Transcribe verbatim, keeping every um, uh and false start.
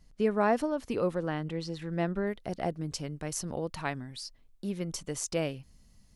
The arrival of the Overlanders is remembered at Edmonton by some old-timers, even to this day.